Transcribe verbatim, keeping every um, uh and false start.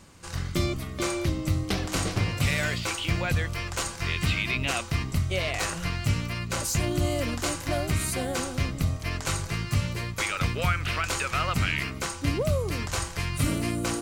K R C Q weather. It's heating up. Yeah. Just a little bit closer. We got a warm front developing. Woo!